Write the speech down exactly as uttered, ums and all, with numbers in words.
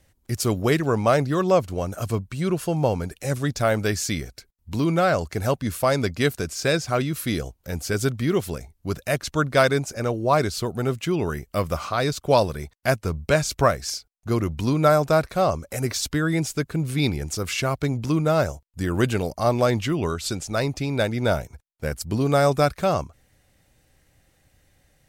It's a way to remind your loved one of a beautiful moment every time they see it. Blue Nile can help you find the gift that says how you feel and says it beautifully, with expert guidance and a wide assortment of jewelry of the highest quality at the best price. Go to Blue Nile dot com and experience the convenience of shopping Blue Nile, the original online jeweler since nineteen ninety-nine. That's Blue Nile dot com.